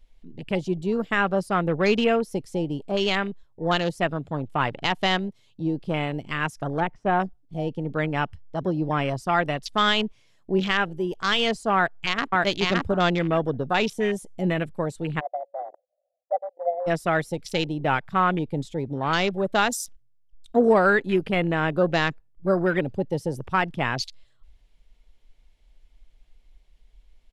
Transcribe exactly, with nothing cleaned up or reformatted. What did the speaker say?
because you do have us on the radio, six eighty A M, one oh seven point five F M. You can ask Alexa, hey, can you bring up W I S R? That's fine. We have the I S R app that you can put on your mobile devices. And then, of course, we have W I S R six eighty dot com. You can stream live with us, or you can uh, go back where we're going to put this as a podcast